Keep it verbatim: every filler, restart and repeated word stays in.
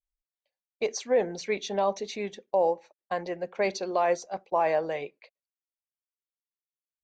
Its rims reach an altitude of and in the crater lies a playa lake.